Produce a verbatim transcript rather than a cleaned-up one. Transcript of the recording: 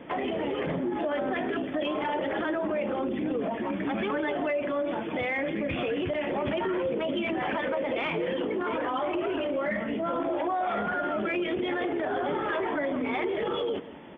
So it's like a place, a tunnel where it goes through. I think like where it goes upstairs for shade. Or maybe we should make it into kind of like a net. Well, we're using like the other stuff for a net.